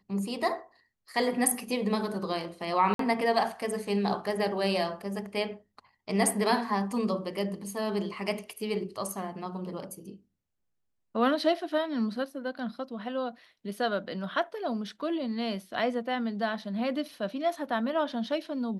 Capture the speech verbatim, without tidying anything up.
مفيدة، خلت ناس كتير دماغها تتغير. فلو عملنا كده بقى في كذا فيلم او كذا رواية او كذا كتاب، الناس دماغها تنضف بجد بسبب الحاجات الكتير اللي بتأثر على دماغهم دلوقتي دي. هو انا شايفة فعلا المسلسل ده كان خطوة حلوة، لسبب انه حتى لو مش كل الناس عايزة تعمل ده عشان هادف، ففي ناس هتعمله عشان شايفة انه